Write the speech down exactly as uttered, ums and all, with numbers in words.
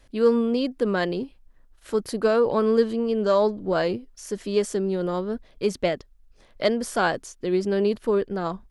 You will need the money, for to go on living in the old way, Sofia Semyonova, is bad. And besides, there is no need for it now.